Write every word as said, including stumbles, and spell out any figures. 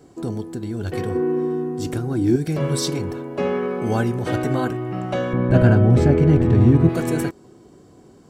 と思ってるようだけど、時間は有限の資源だ。終わりも果てもある。だから申し訳ないけど有効活用先